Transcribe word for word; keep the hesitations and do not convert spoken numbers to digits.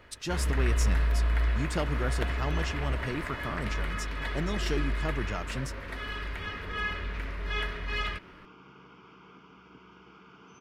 It's just the way it sounds. You tell Progressive how much you want to pay for car insurance, and they'll show you coverage options